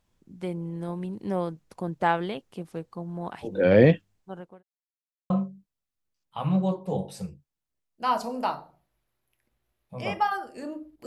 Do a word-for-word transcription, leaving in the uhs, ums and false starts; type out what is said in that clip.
de nómina, no, contable, que fue como, ay, no, 오케이. no recuerdo. 아무것도 없음. 나 정답. 정답. 일반 음,